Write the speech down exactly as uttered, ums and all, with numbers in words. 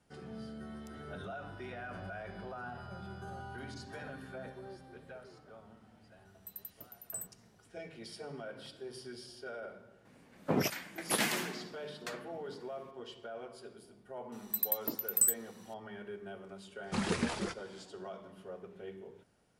I love the outback life through spinifex, the dust storms and the Thank you so much. This is uh, this is really special. I've always loved Bush ballads. It was the problem was that being a Pommy, I didn't have an Australian, so I used to write them for other people.